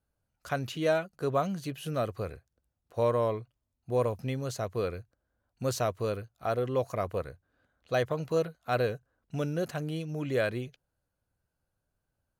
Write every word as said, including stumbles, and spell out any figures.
खान्थिया गोबां जिब-जुनारफोर, भरल, बरफनि मोसाफोर, मोसाफोर आरो लख्राफोर, लाइफांफोर आरो मोननो थाङि मुलियारि लाइफांफोरनि थाखाय मुंदांखा।